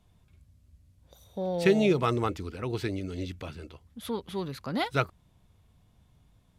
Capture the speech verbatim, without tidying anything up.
せんにんがバンドマンっていうことやろ。ごせんにんの にじゅっパーセント。そう、そうですかね。ざ